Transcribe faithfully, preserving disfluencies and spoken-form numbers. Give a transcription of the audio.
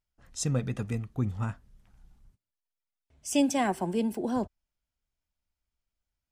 Xin mời biên tập viên Quỳnh Hoa. Xin chào phóng viên Vũ Hợp.